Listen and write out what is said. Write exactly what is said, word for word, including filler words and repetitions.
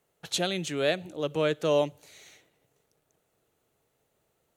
challengeuje, lebo je to